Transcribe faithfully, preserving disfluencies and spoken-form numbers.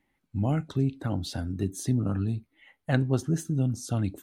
Markley Townsend did similarly and was listed on Sonic